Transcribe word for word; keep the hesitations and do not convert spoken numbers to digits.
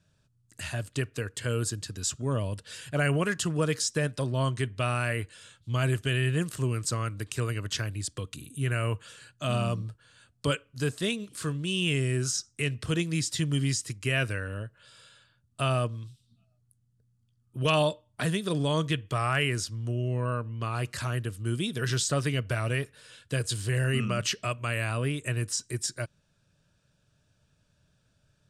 have dipped their toes into this world. And I wonder to what extent The Long Goodbye might have been an influence on The Killing of a Chinese Bookie, you know? Um, mm. But the thing for me is, in putting these two movies together, um, well, I think The Long Goodbye is more my kind of movie. There's just something about it that's very mm. much up my alley. And it's, it's, uh,